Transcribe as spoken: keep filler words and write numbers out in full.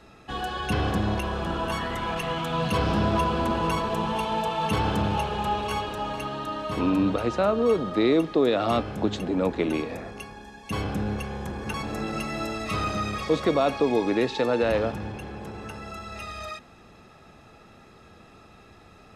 भाई साहब, देव तो यहाँ कुछ दिनों के लिए है, उसके बाद तो वो विदेश चला जाएगा।